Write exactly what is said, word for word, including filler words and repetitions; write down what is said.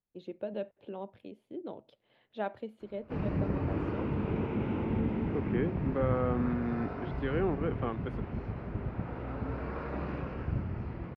et j'ai pas de plan précis, donc j'apprécierais tes recommandations. Ok, bah, hum, je dirais en vrai, enfin, parce que